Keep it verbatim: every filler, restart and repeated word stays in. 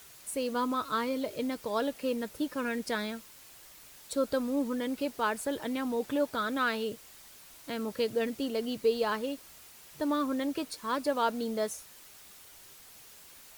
सेवा मां आयल इन कॉल खे नथी खणणु चाहियां, छो त मूं हुननि खे पार्सल अञा मोकिलियो कान आहे ऐं मूंखे ॻणिती लॻी पेई आहे त मां हुननि खे छा जवाब ॾींदसि।